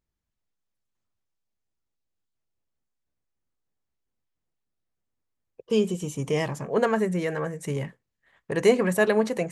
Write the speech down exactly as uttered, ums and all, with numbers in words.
Sí, sí, sí, sí, tienes razón. Una más sencilla, una más sencilla. Pero tienes que prestarle mucha atención.